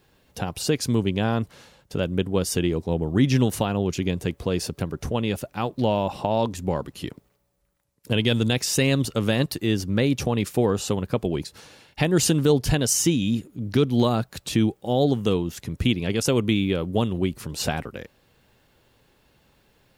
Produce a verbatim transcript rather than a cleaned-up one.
top six. Moving on to that Midwest City, Oklahoma regional final, which again take place September twentieth, Outlaw Hogs Barbecue. And again, the next Sam's event is May twenty-fourth, so in a couple weeks. Hendersonville, Tennessee. Good luck to all of those competing. I guess that would be uh, one week from Saturday.